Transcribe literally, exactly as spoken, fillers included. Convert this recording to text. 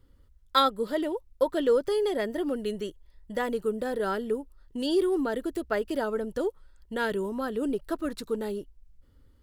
ఆ గుహలో ఒక లోతైన రంధ్రం ఉండింది, దాని గుండా రాళ్ళు, నీరు మరుగుతూ పైకి రావడంతో నా రోమాలు నిక్కపొడుచుకున్నాయి.